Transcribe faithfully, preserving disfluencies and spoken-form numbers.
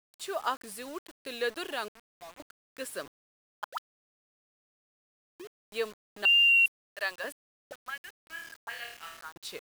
چھُ اکھ زیوٗٹھ تہٕ لیوٚدُر رنٛگُک مومُک قٕسم یِم رنٛگس تہٕ مدس منٛز بدل آسان چھِ۔